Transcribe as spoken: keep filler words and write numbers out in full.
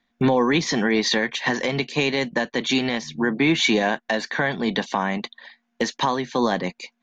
More recent research has indicated that the genus "Rebutia", as currently defined, is polyphyletic.